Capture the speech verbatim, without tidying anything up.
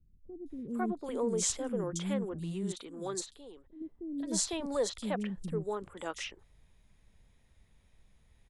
Probably only seven or ten would be used in one scheme, and the same list kept through one production.